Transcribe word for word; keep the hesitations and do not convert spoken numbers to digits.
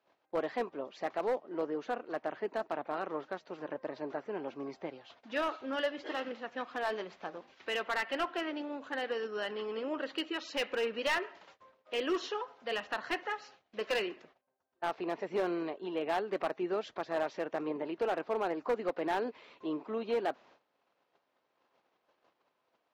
Por ejemplo, se acabó lo de usar la tarjeta para pagar los gastos de representación en los ministerios. Yo no lo he visto en la Administración General del Estado, pero para que no quede ningún género de duda ni ningún resquicio, se prohibirán el uso de las tarjetas de crédito. La financiación ilegal de partidos pasará a ser también delito. La reforma del Código Penal incluye la